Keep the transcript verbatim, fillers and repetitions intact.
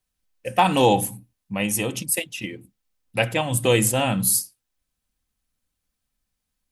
É, tá novo, mas eu te incentivo. Daqui a uns dois anos,